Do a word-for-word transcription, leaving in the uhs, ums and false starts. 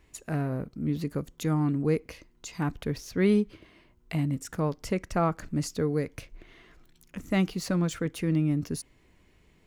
Uh, music of John Wick, chapter three, and it's called TikTok, Mister Wick. Thank you so much for tuning in to